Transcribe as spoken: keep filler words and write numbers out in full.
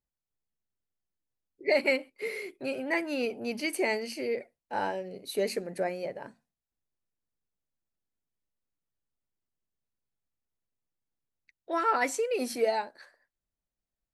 嘿，你那你你之前是呃学什么专业的？哇，心理学。